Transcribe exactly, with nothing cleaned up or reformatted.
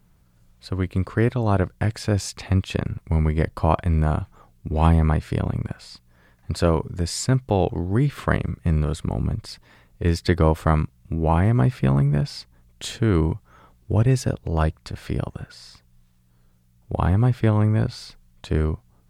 So we can create a lot of excess tension when we get caught in the, why am I feeling this? And so the simple reframe in those moments is to go from, why am I feeling this? To, what is it like to feel this? Why am I feeling this? To,